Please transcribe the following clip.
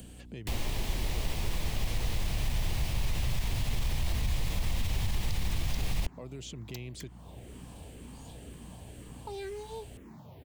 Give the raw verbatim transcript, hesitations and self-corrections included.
maybe. Are there some games that